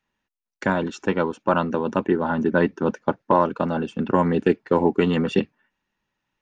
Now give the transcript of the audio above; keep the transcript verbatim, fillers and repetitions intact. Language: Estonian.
Käelist tegevust parandavad abivahendid aitavad karpaalkanali sündroomi tekkeohuga inimesi.